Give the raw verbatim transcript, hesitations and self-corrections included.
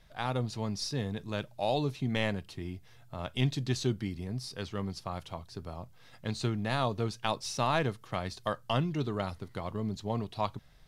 Adam's one sin, it led all of humanity uh, into disobedience, as Romans five talks about. And so now those outside of Christ are under the wrath of God. Romans one will talk about